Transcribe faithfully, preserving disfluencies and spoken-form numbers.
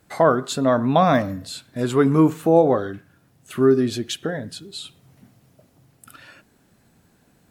hearts and our minds as we move forward through these experiences.